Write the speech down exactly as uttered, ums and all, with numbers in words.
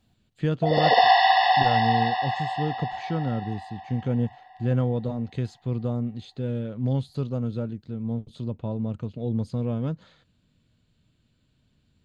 Fiyat olarak yani Asus'la kapışıyor neredeyse. Çünkü hani Lenovo'dan, Casper'dan, işte Monster'dan, özellikle Monster'da pahalı markası olmasına rağmen